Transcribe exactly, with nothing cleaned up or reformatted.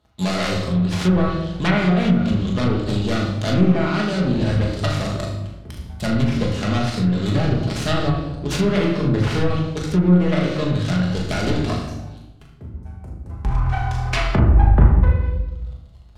مررتم بالصور مع العلم بمقدار الأيام قليلة على ولادة أصالة. تم نسبة حماس لولادة أصالة، وشو رأيكم بالصور؟ اكتبوا لي رأيكم بخانة التعليقات.